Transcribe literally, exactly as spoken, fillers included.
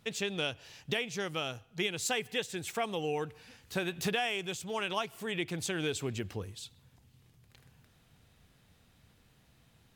mentioned the danger of uh, being a safe distance from the Lord. To today, this morning, I'd like for you to consider this, would you please?